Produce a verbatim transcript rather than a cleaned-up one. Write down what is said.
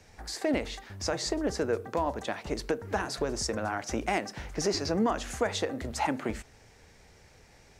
Finish. So similar to the Barbour jackets, but that's where the similarity ends, because this is a much fresher and contemporary